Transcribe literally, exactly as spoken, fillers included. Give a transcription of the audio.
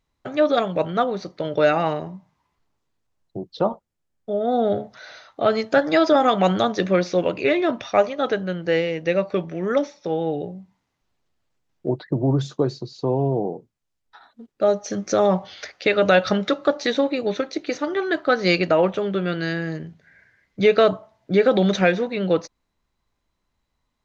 딴 여자랑 만나고 있었던 거야. 진짜? 어, 아니, 딴 여자랑 만난 지 벌써 막 일 년 반이나 됐는데 내가 그걸 몰랐어. 어떻게 모를 수가 있었어? 나 진짜 걔가 날 감쪽같이 속이고 솔직히 상견례까지 얘기 나올 정도면은 얘가, 얘가 너무 잘 속인 거지.